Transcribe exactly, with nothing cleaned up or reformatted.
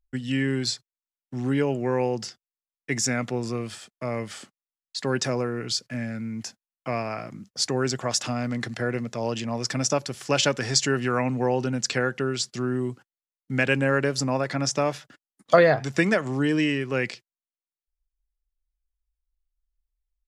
use real world examples of of storytellers and um, stories across time and comparative mythology and all this kind of stuff to flesh out the history of your own world and its characters through meta narratives and all that kind of stuff. Oh yeah. The thing that really like